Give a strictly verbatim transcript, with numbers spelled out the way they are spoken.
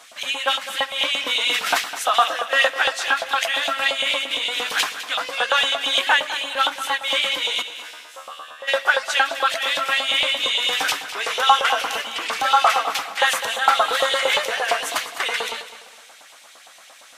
پیران زمینیم صاحب پرچم فخرینیم یا فدای میهن ایران زمینیم صاحب پرچم فخرینیم و یا غریبا دست ناله دست